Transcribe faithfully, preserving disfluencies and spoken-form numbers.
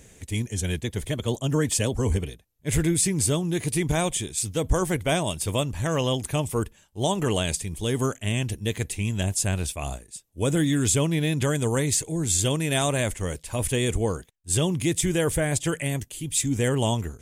Nicotine is an addictive chemical. Underage sale prohibited. Introducing Zone Nicotine Pouches, the perfect balance of unparalleled comfort, longer-lasting flavor, and nicotine that satisfies. Whether you're zoning in during the race or zoning out after a tough day at work, Zone gets you there faster and keeps you there longer.